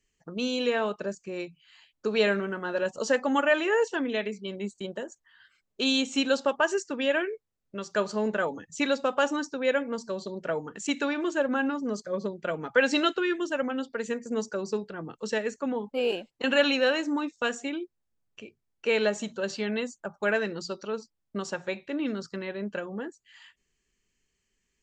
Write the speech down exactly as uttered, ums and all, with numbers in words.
familia, otras que tuvieron una madrastra. O sea, como realidades familiares bien distintas. Y si los papás estuvieron, nos causó un trauma. Si los papás no estuvieron, nos causó un trauma. Si tuvimos hermanos, nos causó un trauma. Pero si no tuvimos hermanos presentes, nos causó un trauma. O sea, es como, sí. En realidad es muy fácil que, que las situaciones afuera de nosotros nos afecten y nos generen traumas.